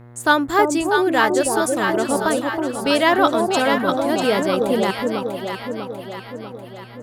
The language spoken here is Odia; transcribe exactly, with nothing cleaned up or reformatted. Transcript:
ସମ୍ଭାଜୀଙ୍କୁ ରାଜସ୍ୱ ସଂଗ୍ରହ ପାଇଁ ବେରାର ଅଞ୍ଚଳ ମଧ୍ୟ ଦିଆଯାଇଥିଲା।